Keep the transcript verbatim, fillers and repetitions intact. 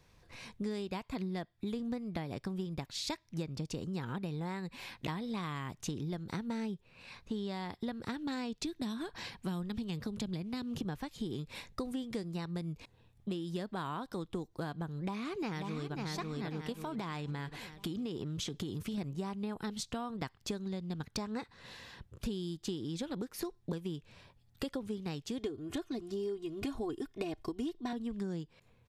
Người đã thành lập Liên minh đòi lại công viên đặc sắc dành cho trẻ nhỏ Đài Loan, đó là chị Lâm Á Mai. Thì uh, Lâm Á Mai trước đó vào năm hai không không năm, khi mà phát hiện công viên gần nhà mình bị dỡ bỏ cầu tuột uh, bằng đá nè, đá rồi bằng nà, sắt nè, rồi, rồi cái pháo đài mà kỷ niệm sự kiện phi hành gia Neil Armstrong đặt chân lên mặt trăng á, thì chị rất là bức xúc, bởi vì cái công viên này chứa đựng rất là nhiều những cái hồi ức đẹp của biết bao nhiêu người.